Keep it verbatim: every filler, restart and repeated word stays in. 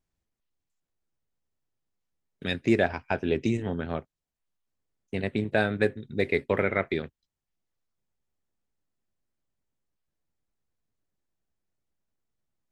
Mentira, atletismo mejor. Tiene pinta de, de que corre rápido.